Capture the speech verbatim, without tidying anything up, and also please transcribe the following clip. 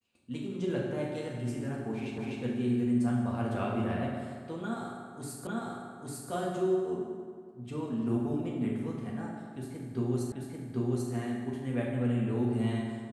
लेकिन मुझे लगता है कि अगर किसी तरह कोशिश कोशिश करके अगर इंसान बाहर जा भी रहा है तो ना उसका उसका जो जो लोगों में नेटवर्क है ना, कि उसके दोस्त उसके दोस्त हैं, उठने बैठने वाले लोग हैं,